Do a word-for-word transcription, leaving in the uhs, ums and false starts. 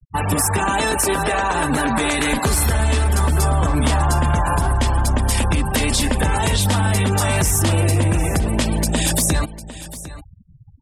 Отпускаю тебя, на берегу стою другом я, и ты читаешь мои мысли. Всем